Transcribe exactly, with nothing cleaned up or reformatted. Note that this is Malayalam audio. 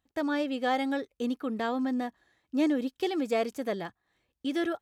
ശക്തമായ വികാരങ്ങൾ എനിക്ക് ഉണ്ടാവുമെന്ന് ഞാൻ ഒരിക്കലും വിചാരിച്ചതല്ല. ഇതൊരു